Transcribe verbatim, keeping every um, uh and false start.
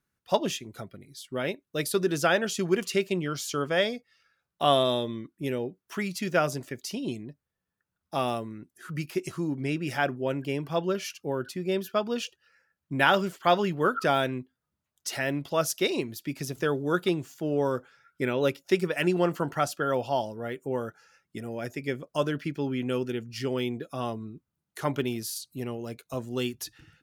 publishing companies, right? Like, so the designers who would have taken your survey, um, you know, pre two thousand fifteen, um, who, beca- who maybe had one game published or two games published, now have probably worked on ten plus games, because if they're working for, you know, like think of anyone from Prospero Hall, right? Or, you know, I think of other people we know that have joined um, companies, you know, like of late,